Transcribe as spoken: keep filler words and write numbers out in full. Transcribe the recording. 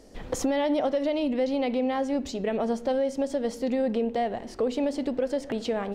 Jsme na dně otevřených dveří na gymnáziu Příbram a zastavili jsme se ve studiu Gym T V. Zkoušíme si tu proces klíčování.